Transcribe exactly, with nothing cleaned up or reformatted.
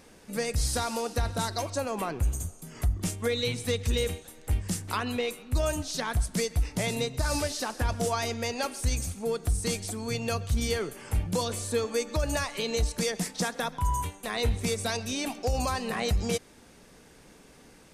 Vex amount attack out no man. Release the clip and make gunshot spit. Anytime we shot a boy, men up six foot six, we no care. But so we gonna in a square. Shut up nine face and give him woman nightmare.